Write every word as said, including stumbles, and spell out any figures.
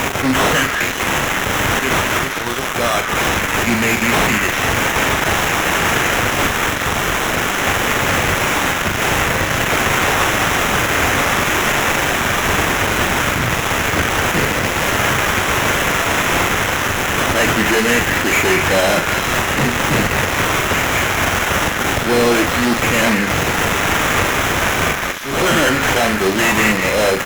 from centuries. This is the Word of God. You may be seated. Thank you, Jimmy. Appreciate that. Well, if you can learn from the reading of